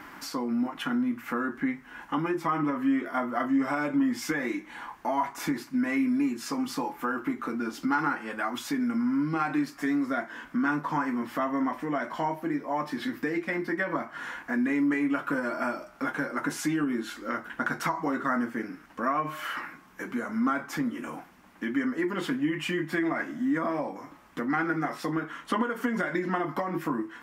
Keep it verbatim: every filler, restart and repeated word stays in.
so much I need therapy. How many times have you have, have you heard me say artists may need some sort of therapy? Because there's man out here that I've seen the maddest things that man can't even fathom. I feel like half of these artists, if they came together and they made like a, a like a like a series, like, like a Top Boy kind of thing, bruv, it'd be a mad thing, you know. It'd be a, even just a YouTube thing, like, yo, the man and that some of, some of the things that these men have gone through.